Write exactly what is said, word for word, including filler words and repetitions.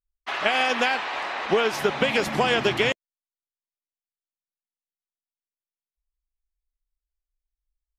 And that was the biggest play of the game.